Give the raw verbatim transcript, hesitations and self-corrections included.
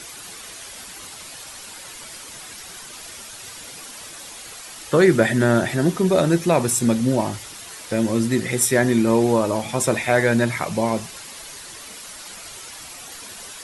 طيب احنا احنا ممكن بقى نطلع بس مجموعة، فاهم قصدي؟ بحيث يعني اللي هو لو حصل حاجة نلحق بعض.